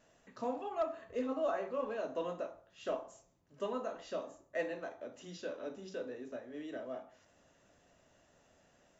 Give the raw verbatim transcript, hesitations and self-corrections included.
confirm laugh eh hello I gonna wear a Donald duck shorts Donald duck shorts and then like a T-shirt a T-shirt that is like maybe like what